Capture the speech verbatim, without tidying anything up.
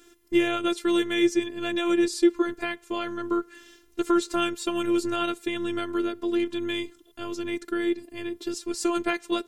Yeah, that's really amazing, and I know it is super impactful. I remember the first time someone who was not a family member that believed in me. I was in eighth grade, and it just was so impactful.